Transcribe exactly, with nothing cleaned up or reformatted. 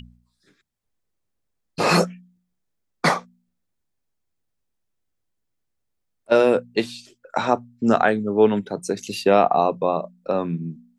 Äh, ich habe eine eigene Wohnung tatsächlich, ja, aber ähm,